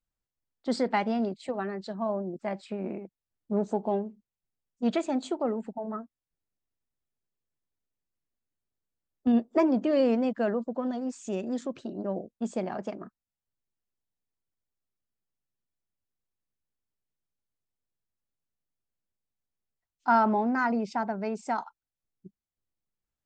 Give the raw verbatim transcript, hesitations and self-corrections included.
就是白天你去完了之后，你再去卢浮宫。你之前去过卢浮宫吗？嗯，那你对那个卢浮宫的一些艺术品有一些了解吗？啊，蒙娜丽莎的微笑。